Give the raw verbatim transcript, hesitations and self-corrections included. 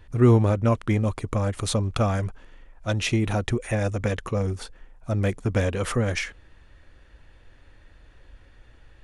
The room had not been occupied for some time, and she'd had to air the bedclothes and make the bed afresh.